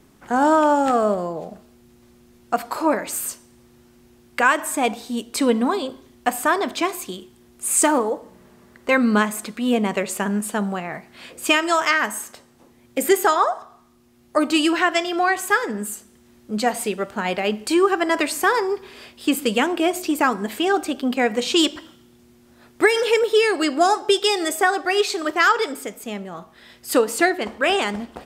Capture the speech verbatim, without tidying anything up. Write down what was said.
Oh, of course. God said he to anoint a son of Jesse. So there must be another son somewhere. Samuel asked, "Is this all? Or do you have any more sons?" Jesse replied, "I do have another son. He's the youngest. He's out in the field taking care of the sheep." "Bring him here. We won't begin the celebration without him," said Samuel. So a servant ran